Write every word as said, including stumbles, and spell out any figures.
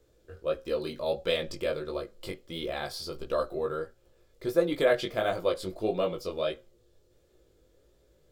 like the elite all band together to like kick the asses of the Dark Order. Because then you could actually kind of have like some cool moments of like,